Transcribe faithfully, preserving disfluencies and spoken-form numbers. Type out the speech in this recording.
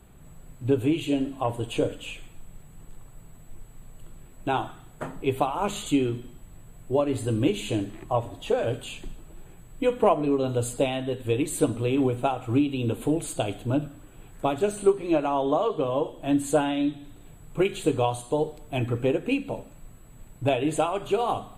division of the church. Now, if I asked you what is the mission of the church, you probably will understand it very simply without reading the full statement, by just looking at our logo and saying, preach the gospel and prepare the people. That is our job.